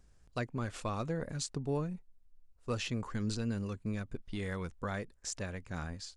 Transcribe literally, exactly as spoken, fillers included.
Like my father? Asked the boy, flushing crimson and looking up at Pierre with bright, ecstatic eyes.